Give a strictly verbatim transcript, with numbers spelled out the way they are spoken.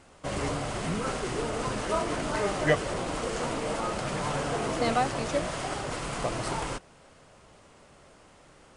Yep. Stand by, future.